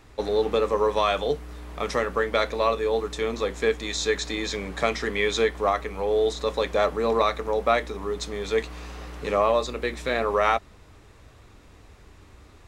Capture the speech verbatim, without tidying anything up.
A little bit of a revival. I'm trying to bring back a lot of the older tunes like fifties, sixties, and country music, rock and roll, stuff like that, real rock and roll, back to the roots music. You know, I wasn't a big fan of rap.